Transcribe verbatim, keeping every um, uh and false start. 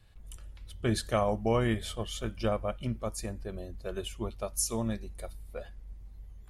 Space Cowboy sorseggiava impazientemente le sue tazzone di caffè.